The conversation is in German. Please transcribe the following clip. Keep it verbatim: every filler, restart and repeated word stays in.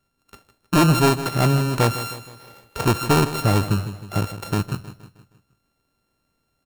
Ebenso kann das Truffaut-Zeichen auftreten.